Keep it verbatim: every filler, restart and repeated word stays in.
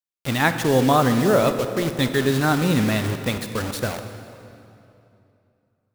In actual modern Europe, a freethinker does not mean a man who thinks for himself.